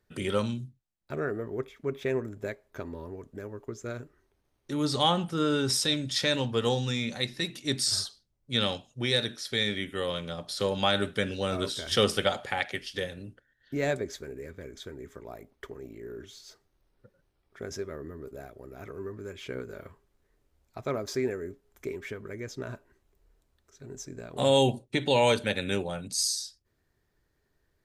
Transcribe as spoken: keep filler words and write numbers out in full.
beat them. I don't remember which what channel did that come on? What network was that? It was on the same channel, but only I think it's, you know, we had Xfinity growing up, so it might have been one of Oh, the okay. shows that got packaged in. Yeah, I have Xfinity. I've had Xfinity for like twenty years. I'm trying to see if I remember that one. I don't remember that show though. I thought I've seen every game show, but I guess not because I didn't see that one. Oh, people are always making new ones.